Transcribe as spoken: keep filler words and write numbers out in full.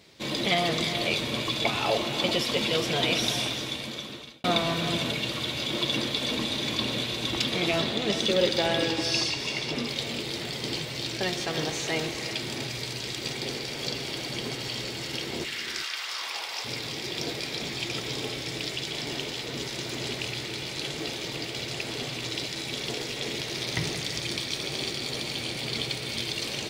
And like, wow, it just, it feels nice. Um, there we go. I'm gonna see what it does. Putting some in the sink.